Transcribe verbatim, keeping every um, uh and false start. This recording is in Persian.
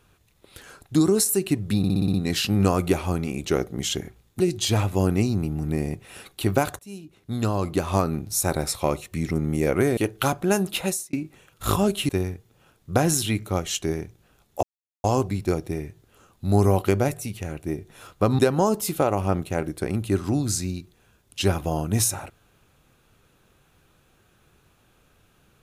درسته که بینش ناگهانی ایجاد میشه، ولی جوانه‌ای میمونه که وقتی ناگهان سر از خاک بیرون میاره که قبلا کسی خاکی ده، بذری کاشته، آبی داده، مراقبتی کرده و مقدماتی فراهم کرده تا اینکه روزی جوانه سر